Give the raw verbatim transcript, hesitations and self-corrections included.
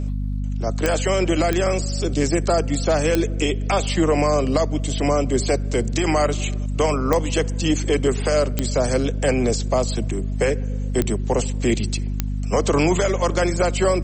La création de l'Alliance des États du Sahel est assurément l'aboutissement de cette démarche dont l'objectif est de faire du Sahel un espace de paix et de prospérité. Notre nouvelle organisation